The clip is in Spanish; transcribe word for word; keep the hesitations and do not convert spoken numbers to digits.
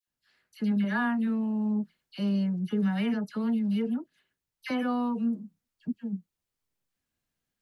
sería verano, eh, primavera, otoño, invierno, pero, mm, ujú.